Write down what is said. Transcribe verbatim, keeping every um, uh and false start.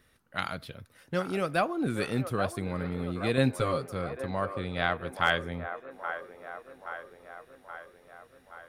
Gotcha. No, you know, that one is an interesting one. I mean, when you get into to, to marketing, advertising,